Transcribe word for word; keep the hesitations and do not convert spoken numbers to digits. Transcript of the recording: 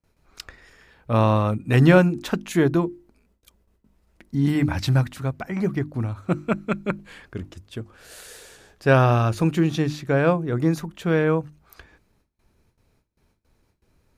어, 내년 첫 주에도 이 마지막 주가 빨리 오겠구나. 그렇겠죠. 자, 송준신 씨가요. 여긴 속초예요.